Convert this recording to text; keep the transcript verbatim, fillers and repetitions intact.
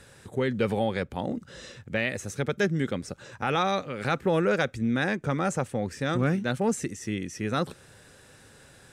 quoi ils devront répondre, ben ça serait peut-être mieux comme ça. Alors, rappelons-le rapidement, comment ça fonctionne. Ouais. Dans le fond, c'est, c'est, ces entreprises